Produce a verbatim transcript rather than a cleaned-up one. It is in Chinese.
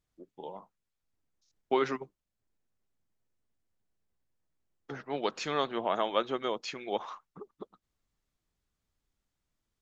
我为什么为什么我听上去好像完全没有听过？